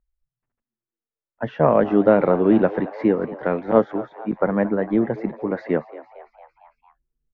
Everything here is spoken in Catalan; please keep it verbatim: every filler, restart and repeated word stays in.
Això ajuda a reduir la fricció entre els ossos i permet la lliure circulació.